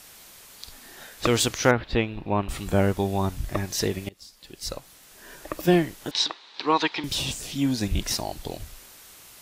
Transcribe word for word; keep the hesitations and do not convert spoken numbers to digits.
So we're subtracting one from variable one and saving it to itself. Very, it's a rather confusing example.